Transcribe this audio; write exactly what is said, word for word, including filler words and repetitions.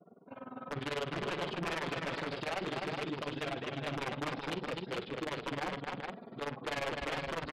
sociale, évidemment, moins donc